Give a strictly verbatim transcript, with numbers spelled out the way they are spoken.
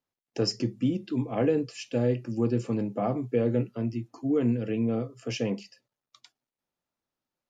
Das Gebiet um Allentsteig wurde von den Babenbergern an die Kuenringer verschenkt.